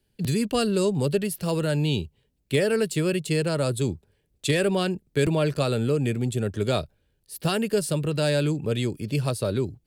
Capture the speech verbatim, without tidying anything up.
ద్వీపాల్లో మొదటి స్థావరాన్ని కేరళ చివరి చేరా రాజు చేరమాన్ పెరుమాళ్ కాలంలో నిర్మించినట్లుగా స్థానిక సంప్రదాయాలు మరియు ఇతిహాసాలు.